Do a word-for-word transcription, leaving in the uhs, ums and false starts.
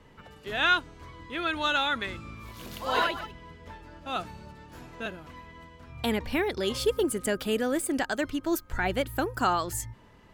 Yeah? You in what army? Oi! Oh, that army. And apparently she thinks it's okay to listen to other people's private phone calls.